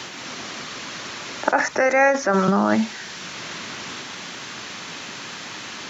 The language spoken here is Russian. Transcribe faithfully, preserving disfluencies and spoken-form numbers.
повторяй за мной